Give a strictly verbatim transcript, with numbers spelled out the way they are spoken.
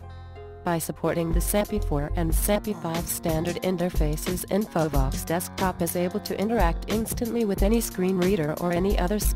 By supporting the S A P I four and S A P I five standard interfaces, Infovox Desktop is able to interact instantly with any screen reader or any other